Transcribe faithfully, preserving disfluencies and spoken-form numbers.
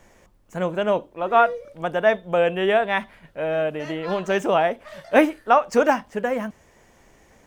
สนุกสนุกแล้วก็มันจะได้เบิร์นเยอะๆไงเออดีๆหุ่นสวยๆเอ้ยแล้วชุดอะชุดได้ยัง